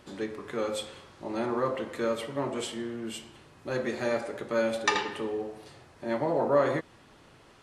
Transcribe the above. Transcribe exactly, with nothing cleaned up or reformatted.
some deeper cuts. On the interrupted cuts, we're going to just use maybe half the capacity of the tool. And while we're right here,